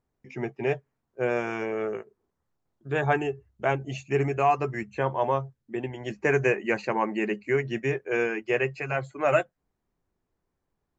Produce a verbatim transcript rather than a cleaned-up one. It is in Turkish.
hükümetine e, ve hani ben işlerimi daha da büyüteceğim ama benim İngiltere'de yaşamam gerekiyor gibi e, gerekçeler sunarak